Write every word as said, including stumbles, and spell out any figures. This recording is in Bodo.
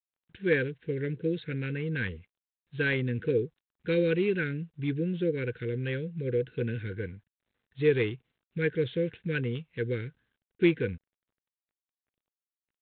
सफ्टवेयर प्रग्रामखौ साननानै नाय जाय नोंखौ गावारि रां बिबुं जगार खालामनायाव मदद होनो हागोन, जेरै माइक्रसफ्ट मानि एबा कुइकन।